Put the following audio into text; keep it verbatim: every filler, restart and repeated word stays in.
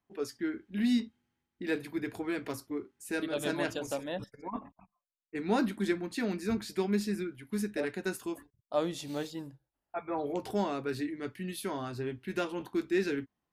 parce que lui, il a du coup des problèmes parce que sa, Il avait sa mère menti à sa considère que mère. c'est moi. Et moi, du coup, j'ai menti en disant que je dormais chez eux. Du coup, c'était la catastrophe. Ah oui, j'imagine. Ah ben, en rentrant, ah ben, j'ai eu ma punition, hein. J'avais plus d'argent de côté, j'avais